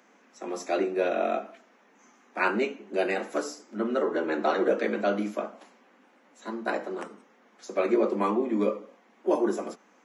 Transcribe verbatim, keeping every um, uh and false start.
sama sekali nggak panik, nggak nervous, bener-bener udah mentalnya udah kayak mental diva, santai, tenang. Apalagi waktu manggung juga, wah udah sama